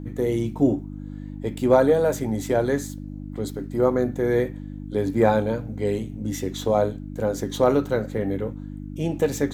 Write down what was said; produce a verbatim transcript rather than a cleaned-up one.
T I Q. Equivale a las iniciales respectivamente de lesbiana, gay, bisexual, transexual o transgénero, intersexual.